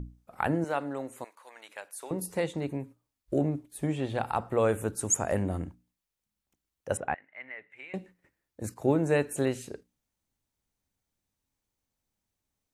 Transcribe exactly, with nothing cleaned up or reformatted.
Ansammlung von Kommunikationstechniken, um psychische Abläufe zu verändern. Das ein N L P ist grundsätzlich